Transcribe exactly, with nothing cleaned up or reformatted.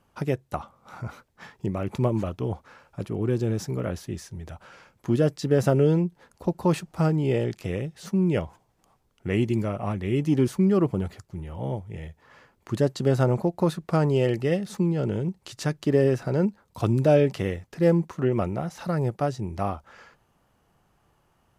하겠다. 이 말투만 봐도 아주 오래전에 쓴 걸 알 수 있습니다. 부잣집에 사는 코코 슈파니엘 개 숙녀. 레이디인가? 아, 레이디를 숙녀로 번역했군요. 예. 부잣집에 사는 코코 슈파니엘 개 숙녀는 기찻길에 사는 건달 개 트램프를 만나 사랑에 빠진다.